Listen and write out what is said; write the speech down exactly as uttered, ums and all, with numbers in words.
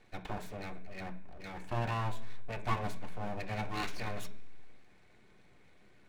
ja Puff ja, ja, ja Foraus. We've done this before, we did it last year, it was